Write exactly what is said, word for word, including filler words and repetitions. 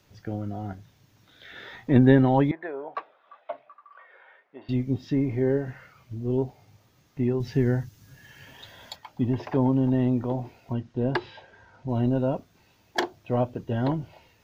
is going on. And then all you do is, you can see here, little deals here. You just go in an angle like this, line it up, drop it down,